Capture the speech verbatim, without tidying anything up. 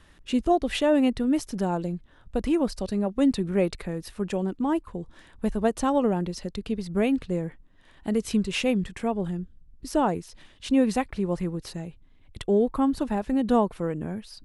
She thought of showing it to Mister Darling, but he was totting up winter greatcoats for John and Michael, with a wet towel around his head to keep his brain clear, and it seemed a shame to trouble him. Besides, she knew exactly what he would say. It all comes of having a dog for a nurse.